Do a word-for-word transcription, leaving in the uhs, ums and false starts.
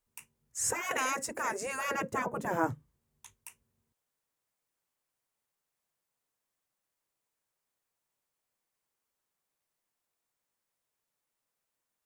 Sale ya ci kaji ranar Takutaha.